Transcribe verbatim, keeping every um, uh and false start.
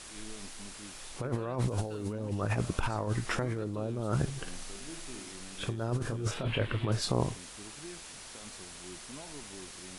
Whenever of the Holy Realm I have the power to treasure in my mind, shall now become the subject of my song.